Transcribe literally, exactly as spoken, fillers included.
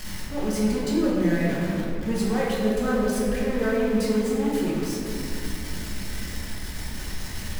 What was he to do with Miriam, whose right to the throne was superior even to his nephew's?